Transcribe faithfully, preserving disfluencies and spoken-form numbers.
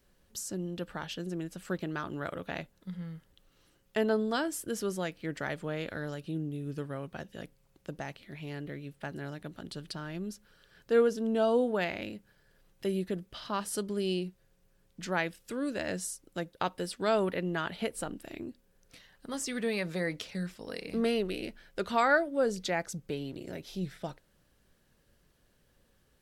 and depressions. I mean, it's a freaking mountain road, okay? Mm-hmm. And unless this was like your driveway or like you knew the road by the, like the back of your hand or you've been there like a bunch of times, there was no way that you could possibly drive through this, like up this road and not hit something. Unless you were doing it very carefully. Maybe. The car was Jack's baby. Like he fucked.